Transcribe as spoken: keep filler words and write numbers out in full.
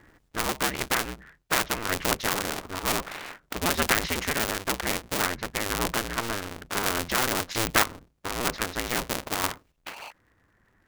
然后跟一般大众来做交流，然后如果是感兴趣的人都可以过来这边，然后跟他们呃交流激荡，然后产生一些火花。